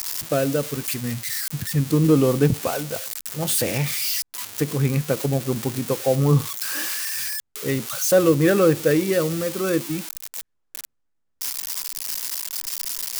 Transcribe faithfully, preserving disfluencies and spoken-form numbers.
espalda porque me, me siento un dolor de espalda. No sé, este cojín está como que un poquito cómodo. Ey, pásalo, míralo, está ahí a un metro de ti.